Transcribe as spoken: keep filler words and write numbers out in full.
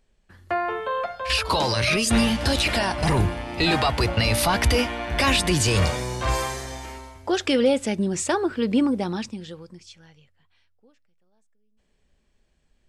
школа жизни точка ру. Любопытные факты каждый день. Кошка является одним из самых любимых домашних животных человека.